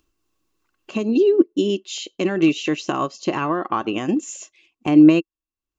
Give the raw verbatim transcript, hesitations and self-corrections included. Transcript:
Can you each introduce yourselves to our audience and make